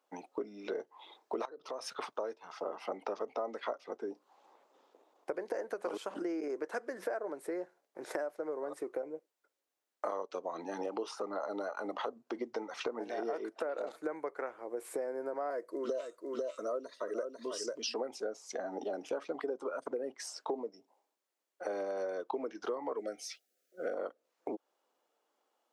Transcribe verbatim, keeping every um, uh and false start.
يعني كل كل حاجه بتراعي الثقافه بتاعتها، فانت فانت عندك حق في الحته دي. طب انت انت ترشح لي، بتحب الفئه الرومانسيه، الفئه افلام الرومانسي والكلام ده؟ اه طبعا يعني بص انا انا انا بحب جدا الافلام اللي هي اكتر ايه افلام بكرهها، بس يعني انا معاك. قول لا قول. لا انا اقول لك حاجه، لا بص لا مش رومانسي بس، يعني يعني في افلام كده تبقى اخده ميكس كوميدي، آه كوميدي دراما رومانسي، آه